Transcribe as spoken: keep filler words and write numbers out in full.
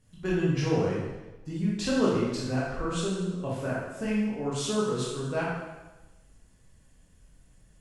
been enjoyed, the utility to that person of that thing or service or that